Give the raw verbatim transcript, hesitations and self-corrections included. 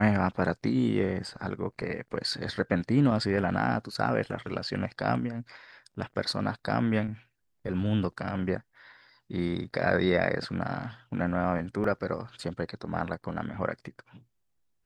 Ah, para ti es algo que pues es repentino, así de la nada, tú sabes, las relaciones cambian, las personas cambian, el mundo cambia y cada día es una, una nueva aventura, pero siempre hay que tomarla con la mejor actitud.